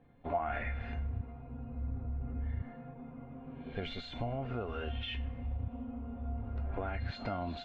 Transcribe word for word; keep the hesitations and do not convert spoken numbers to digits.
life. There's a small village, Blackstone